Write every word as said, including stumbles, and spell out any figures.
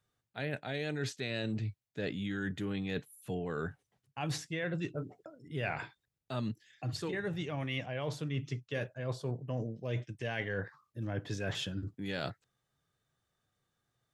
I I understand that you're doing it for. I'm scared of the. Uh, yeah. Um. I'm scared so, of the Oni. I also need to get. I also don't like the dagger in my possession. Yeah.